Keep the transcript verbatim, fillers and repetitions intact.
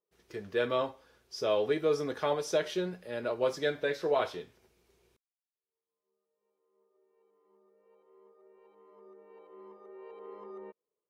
can demo. So leave those in the comment section, and uh, once again, thanks for watching.